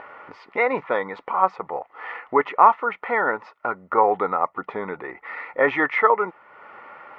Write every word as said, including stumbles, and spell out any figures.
Anything is possible, which offers parents a golden opportunity. As your children